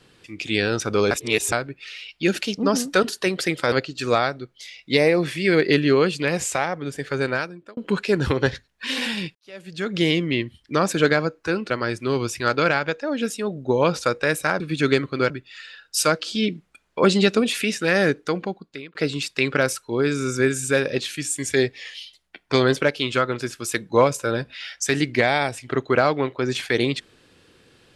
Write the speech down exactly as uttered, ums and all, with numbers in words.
Assim, criança, adolescente, sabe? E eu fiquei, nossa, Uhum. tanto tempo sem fazer aqui de lado. E aí eu vi ele hoje, né? Sábado, sem fazer nada. Então, por que não, né? Que é videogame. Nossa, eu jogava tanto, era mais novo, assim, eu adorava. Até hoje, assim, eu gosto até, sabe? Videogame quando eu era. Só que hoje em dia é tão difícil, né? Tão pouco tempo que a gente tem para as coisas. Às vezes é, é difícil, assim, ser. Pelo menos pra quem joga, não sei se você gosta, né? Você ligar, assim, procurar alguma coisa diferente.